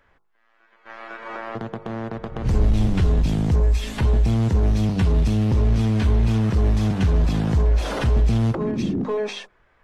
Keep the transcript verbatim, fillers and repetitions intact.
Push, push.